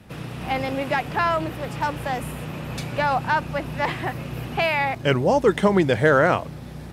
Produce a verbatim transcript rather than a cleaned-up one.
And then we've got combs, which helps us go up with the hair. And while they're combing the hair out,